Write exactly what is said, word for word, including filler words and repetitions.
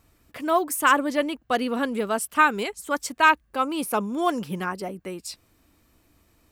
लखनऊक सार्वजनिक परिवहन व्यवस्थामे स्वच्छताक कमीसँ मोन घिना जाइत अछि।